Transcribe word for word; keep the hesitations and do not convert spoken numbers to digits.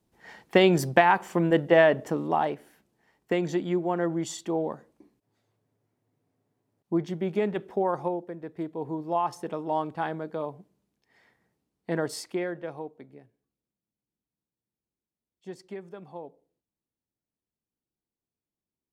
things back from the dead to life, things that you want to restore. Would you begin to pour hope into people who lost it a long time ago and are scared to hope again? Just give them hope.